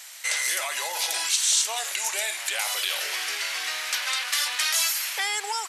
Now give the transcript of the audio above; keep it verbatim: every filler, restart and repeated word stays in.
Here are your hosts, Snarf Dude and Daffodil. And welcome